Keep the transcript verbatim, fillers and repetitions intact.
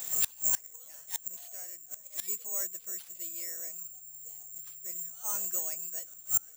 Yeah, we started before the first of the year, and it's been ongoing, but